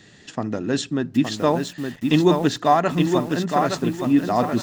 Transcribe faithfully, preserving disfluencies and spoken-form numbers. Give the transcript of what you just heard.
vandalisme, diefstal en ook beskadiging van infrastruktuur daartoe